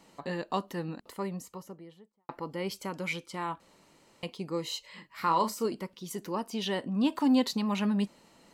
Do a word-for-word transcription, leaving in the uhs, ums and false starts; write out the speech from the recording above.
o tym twoim sposobie życia, podejścia do życia, jakiegoś chaosu i takiej sytuacji, że niekoniecznie możemy mieć